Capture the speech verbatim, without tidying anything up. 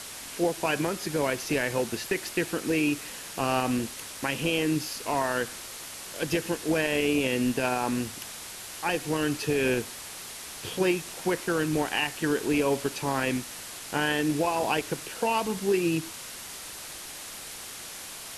four or five months ago, I see I hold the sticks differently. Um, my hands are a different way, and um, I've learned to play quicker and more accurately over time. And while I could probably